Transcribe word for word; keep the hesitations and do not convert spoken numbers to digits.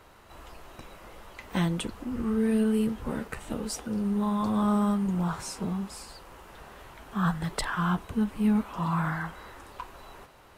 and really work those long muscles on the top of your arm.